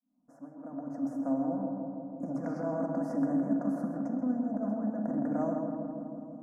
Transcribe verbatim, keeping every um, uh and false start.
своим рабочим столом и, держа во рту сигарету, суетливо и недовольно перебирал